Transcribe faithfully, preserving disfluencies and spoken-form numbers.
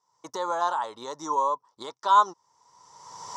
जाय त्या वेळार आयडिया दिवप हें काम